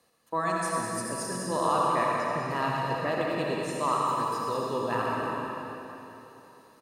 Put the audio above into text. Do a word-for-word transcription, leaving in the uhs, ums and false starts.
For instance, a simple object can have a dedicated slot for its global value.